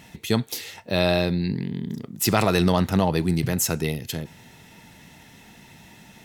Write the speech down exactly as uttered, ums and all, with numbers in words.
ehm, si parla del novantanove, quindi pensate, cioè